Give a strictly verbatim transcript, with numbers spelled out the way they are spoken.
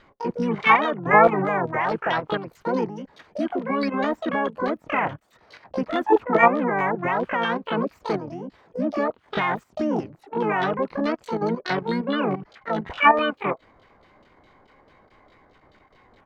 If you had wall-to-wall Wi-Fi from Xfinity, you could worry less about dead spots. Because with wall-to-wall Wi-Fi from Xfinity, you get fast speeds, reliable connection in every room, and powerful